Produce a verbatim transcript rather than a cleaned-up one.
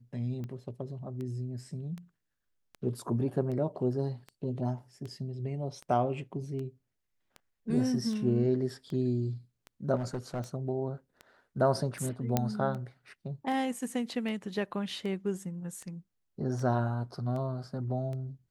tempo, só fazer um hobbyzinho assim. Eu descobri que a melhor coisa é pegar esses filmes bem nostálgicos e, e assistir Uhum. eles, que dá uma satisfação boa, dá um sentimento bom, Sim. sabe? Acho que É esse sentimento de aconchegozinho, assim. exato, nossa, é bom.